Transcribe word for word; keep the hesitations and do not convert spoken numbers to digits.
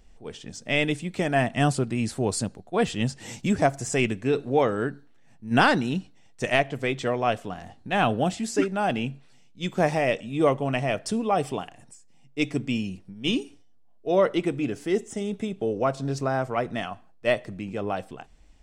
questions. And if you cannot answer these four simple questions, you have to say the good word, Nani, to activate your lifeline. Now, once you say Nani, you could have, you are going to have two lifelines. It could be me, or it could be the fifteen people watching this live right now. That could be your lifeline.